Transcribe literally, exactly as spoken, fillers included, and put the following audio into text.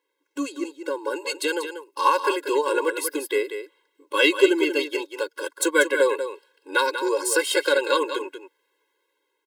ఇంతమంది జనం ఆకలితో అలమటిస్తుంటే బైకుల మీద ఇంత ఖర్చు పెట్టడం నాకు అసహ్యకరంగా ఉంటుంది.